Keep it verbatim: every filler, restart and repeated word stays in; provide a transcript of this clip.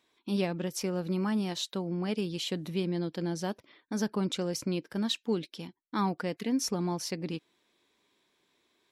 Я обратила внимание, что у Мэри еще две минуты назад закончилась нитка на шпульке, а у Кэтрин сломался гриф.